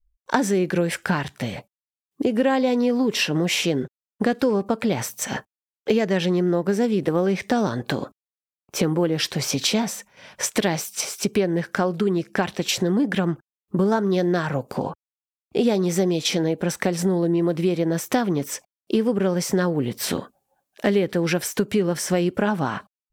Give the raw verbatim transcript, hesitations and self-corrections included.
а за игрой в карты. Играли они лучше мужчин, готова поклясться. Я даже немного завидовала их таланту. Тем более, что сейчас страсть степенных колдуней к карточным играм была мне на руку. Я незамеченной проскользнула мимо двери наставниц и выбралась на улицу. Лето уже вступило в свои права.